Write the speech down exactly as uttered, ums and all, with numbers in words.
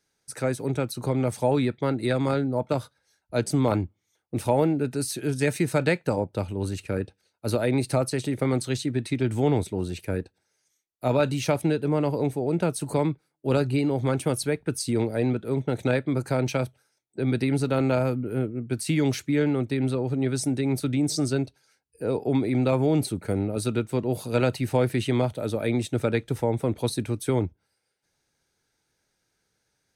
unterzukommender Frau gibt man eher mal ein Obdach als ein Mann. Und Frauen, das ist sehr viel verdeckte Obdachlosigkeit. Also eigentlich tatsächlich, wenn man es richtig betitelt, Wohnungslosigkeit. Aber die schaffen es immer noch irgendwo unterzukommen oder gehen auch manchmal Zweckbeziehungen ein mit irgendeiner Kneipenbekanntschaft, mit dem sie dann da Beziehungen spielen und dem sie auch in gewissen Dingen zu Diensten sind, um eben da wohnen zu können. Also das wird auch relativ häufig gemacht, also eigentlich eine verdeckte Form von Prostitution.